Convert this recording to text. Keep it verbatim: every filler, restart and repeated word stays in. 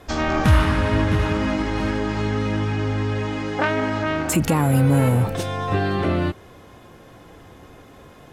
To Gary Moore.